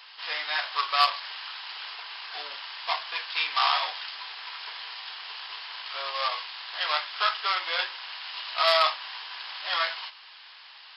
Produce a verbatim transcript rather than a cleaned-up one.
Saying that for about, oh, about fifteen miles. So, uh, anyway, truck's doing good. Uh, anyway.